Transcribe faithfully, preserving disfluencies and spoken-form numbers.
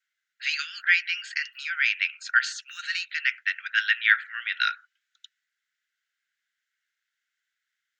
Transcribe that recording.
The old ratings and new ratings are smoothly connected with a linear formula.